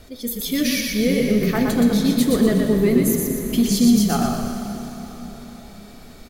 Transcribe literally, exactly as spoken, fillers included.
Kirchspiel im Kanton Quito in der Provinz Pichincha.